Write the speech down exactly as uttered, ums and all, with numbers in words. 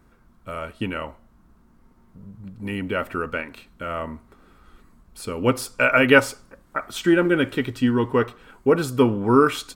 uh, you know, named after a bank. Um, so what's, I guess, Street, I'm going to kick it to you real quick. What is the worst